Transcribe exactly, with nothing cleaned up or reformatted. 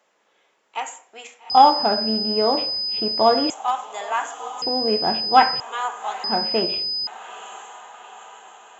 As with all her videos, she polished off the last photo with a wide smile on her face.